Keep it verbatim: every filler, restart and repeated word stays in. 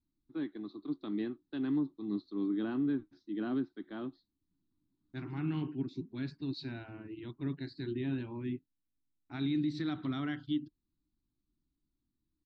de que nosotros también tenemos pues, nuestros grandes y graves pecados. Hermano, por supuesto, o sea, yo creo que hasta el día de hoy, alguien dice la palabra hit,